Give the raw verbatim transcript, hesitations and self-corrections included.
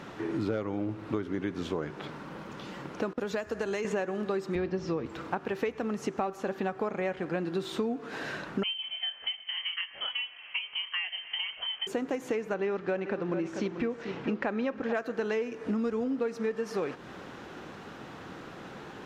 zero um barra dois mil e dezoito. Então, projeto de lei zero um barra dois mil e dezoito. A prefeita municipal de Serafina Corrêa, Rio Grande do Sul, sessenta e seis da Lei Orgânica do Município, encaminha projeto de lei número um barra dois mil e dezoito.